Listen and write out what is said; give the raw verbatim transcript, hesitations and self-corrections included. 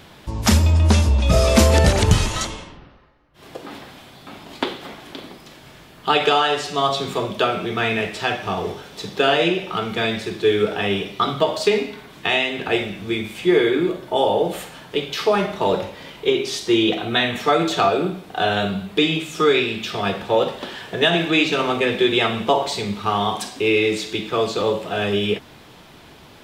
Hi guys, Martin from Don't Remain a Tadpole. Today I'm going to do a unboxing and a review of a tripod. It's the Manfrotto um, B three tripod, and the only reason I'm going to do the unboxing part is because of a